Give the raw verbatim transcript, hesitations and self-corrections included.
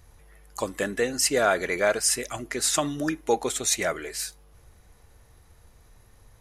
Con tendencia a agregarse aunque son muy poco sociables.